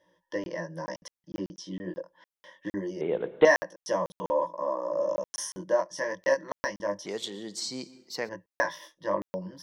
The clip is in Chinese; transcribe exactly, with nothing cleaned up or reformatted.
day and night 夜以继日的，日夜夜的 dead 叫做呃死的，下一个 deadline 叫截止日期，下一个 deaf 叫聋子。